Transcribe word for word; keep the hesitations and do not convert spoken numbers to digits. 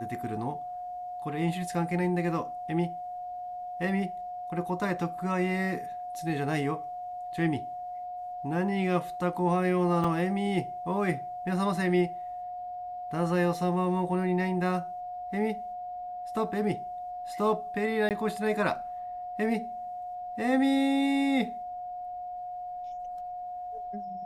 出てくるの？これ演習率関係ないんだけど、エミエミこれ答え徳川家常じゃないよ。ちょエミ何が二子派用なの？エミおい目覚ませエミ。太宰治はもうこの世にいないんだ。エミストップエミストップペリー来航してないから。エミエミー